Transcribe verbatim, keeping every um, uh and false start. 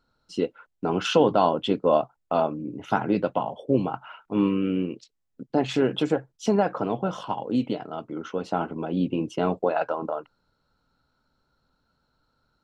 能受到这个嗯法律的保护嘛，嗯。但是就是现在可能会好一点了，比如说像什么议定监护呀等等，